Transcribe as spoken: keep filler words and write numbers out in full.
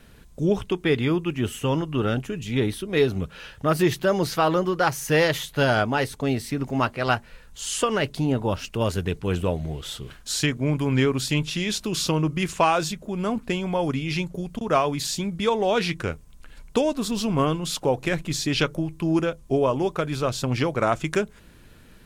Curto período de sono durante o dia, isso mesmo. Nós estamos falando da sesta, mais conhecido como aquela sonequinha gostosa depois do almoço. Segundo um neurocientista, o sono bifásico não tem uma origem cultural, e sim biológica. Todos os humanos, qualquer que seja a cultura ou a localização geográfica,